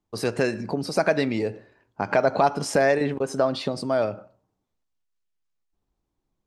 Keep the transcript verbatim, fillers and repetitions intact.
Você até, como se fosse uma academia. A cada quatro séries você dá um descanso maior.